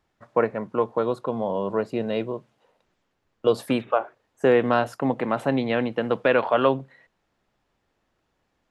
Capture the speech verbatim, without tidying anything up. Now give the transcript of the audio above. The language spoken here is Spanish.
por ejemplo, juegos como Resident Evil, los FIFA, se ve más como que más aniñado Nintendo, pero Hollow